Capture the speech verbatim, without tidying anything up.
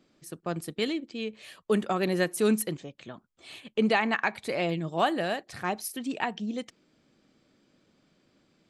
Responsibility und Organisationsentwicklung. In deiner aktuellen Rolle treibst du die agile